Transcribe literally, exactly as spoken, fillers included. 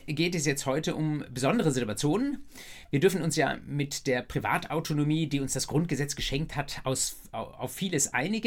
geht es jetzt heute um besondere Situationen. Wir dürfen uns ja mit der Privatautonomie, die uns das Grundgesetz geschenkt hat, aus, auf vieles einigen.